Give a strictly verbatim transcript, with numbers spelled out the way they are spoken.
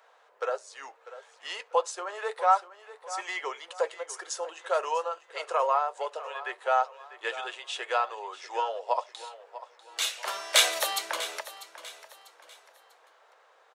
Brasil. E pode ser o N D K. Se liga, o link tá aqui na descrição do De Carona. Entra lá, vota no N D K e ajuda a gente a chegar no João Rock.